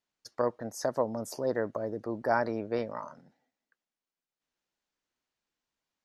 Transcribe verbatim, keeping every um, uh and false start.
broken several months later by the Bugatti Veyron.